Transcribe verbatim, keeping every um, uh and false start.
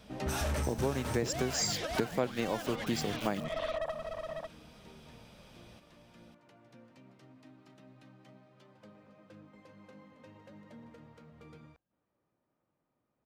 For bond investors, the fund may offer peace of mind.